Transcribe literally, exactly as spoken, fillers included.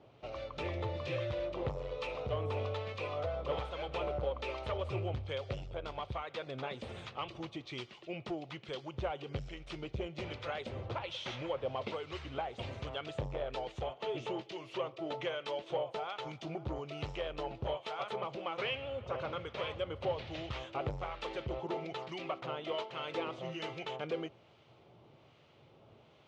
Umpe, umpe na mafaya the nice. I'm puchichi, umpo bipe, wujaya me painting me changing the price. Price more than my boy no be lies. When you miss a girl no for, so to swanko girl no for. Untumu brony girl no po. Atuma huma ring, takana me kwenya me portu. At the park to kurumu, lumba kan yo kan ya su yehu, and then me.